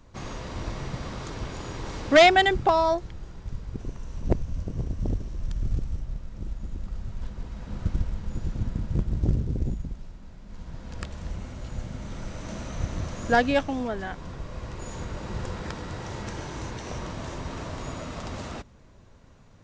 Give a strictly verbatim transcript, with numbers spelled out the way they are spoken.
Raymond and Paul. Lagi akong wala.